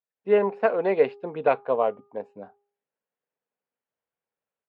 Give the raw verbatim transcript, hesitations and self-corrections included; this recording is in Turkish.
Diyelim ki sen öne geçtin, bir dakika var bitmesine.